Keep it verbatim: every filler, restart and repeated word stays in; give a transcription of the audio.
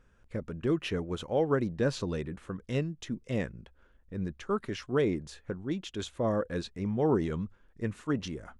Cappadocia was already desolated from end to end, and the Turkish raids had reached as far as Amorium in Phrygia.